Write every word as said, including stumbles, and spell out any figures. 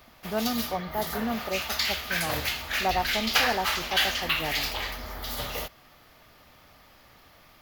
Donen compte d'una empresa excepcional: la defensa de la ciutat assetjada.